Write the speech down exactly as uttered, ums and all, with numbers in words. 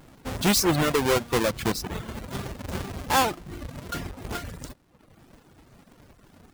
Juice is another word for electricity. Oh.